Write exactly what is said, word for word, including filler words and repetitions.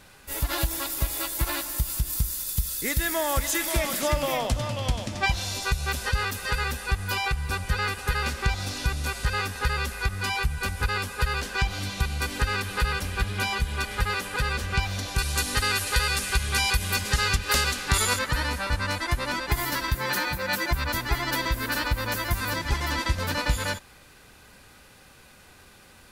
Idemo, chicken kolo.